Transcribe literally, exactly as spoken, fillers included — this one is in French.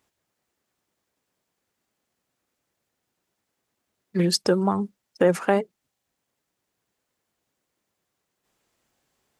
Justement, c'est vrai.